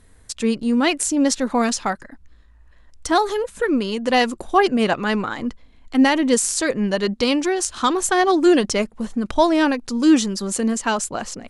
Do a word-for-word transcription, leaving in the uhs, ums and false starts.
Street, you might see Mister Horace Harker. Tell him from me that I have quite made up my mind, and that it is certain that a dangerous, homicidal lunatic with Napoleonic delusions was in his house last night.